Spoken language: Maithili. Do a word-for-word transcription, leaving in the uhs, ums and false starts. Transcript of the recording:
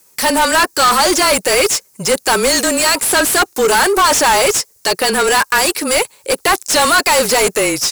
खन हमरा कहल जाइत अछि जे तमिल दुनियाक सबसँ पुरान भाषा अछि तखन हमरा आँखि में एकटा चमक आबि जाइत अछि।